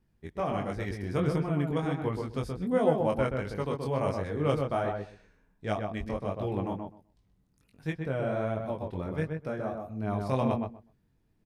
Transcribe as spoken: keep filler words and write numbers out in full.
Tää on aika siistiä. Se oli semmoinen niin vähän kuin olisi tuossa niin elokuvateatterissa, katsot suoraan siihen ylöspäin ja niin tota tulla. No, sitten alkoi tulee vettä ja ne on salamat